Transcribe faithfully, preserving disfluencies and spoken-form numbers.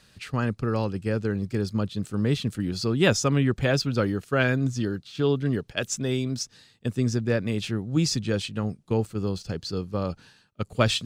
trying to put it all together and get as much information for you. So, yes, some of your passwords are your friends, your children, your pets' names, and things of that nature. We suggest you don't go for those types of uh, a question.